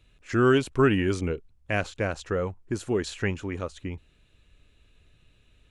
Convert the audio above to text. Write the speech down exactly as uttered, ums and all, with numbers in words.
Sure is pretty, isn't it? Asked Astro, his voice strangely husky.